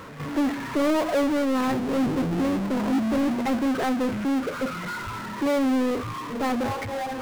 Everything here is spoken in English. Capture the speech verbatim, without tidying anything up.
The store overrides is the future and finished edges of the food is clearly fabric.